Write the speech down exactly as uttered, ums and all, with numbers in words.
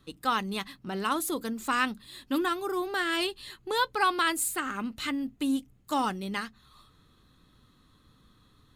ก่อนเนี่ยมาเล่าสู่กันฟังน้องๆรู้ไหมเมื่อประมาณ สามพัน ปีก่อนเนี่ยนะ